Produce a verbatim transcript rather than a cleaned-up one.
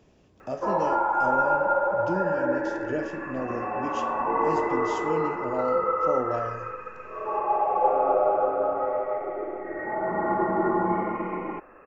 After that, I want to do my next graphic novel, which has been swirling around for a while.